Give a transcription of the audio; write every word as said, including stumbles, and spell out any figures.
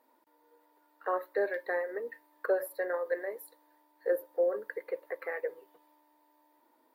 After retirement, Kirsten organised his own cricket academy.